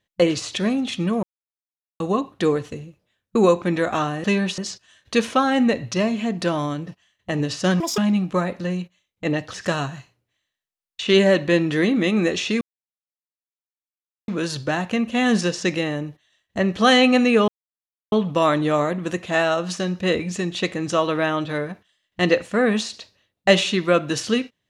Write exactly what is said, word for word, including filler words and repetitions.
A strange noise awoke Dorothy, who opened her eyes clear to find that day had dawned and the sun was shining brightly in a sky. She had been dreaming that she was back in Kansas again and playing in the old, old barnyard with the calves and pigs and chickens all around her, and at first, as she rubbed the sleep